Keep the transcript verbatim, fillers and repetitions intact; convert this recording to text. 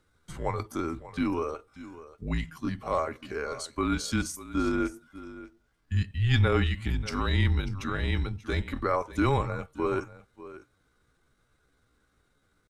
wanted to do a weekly podcast, but it's just the, you, you know, you can dream and dream and think about doing it, but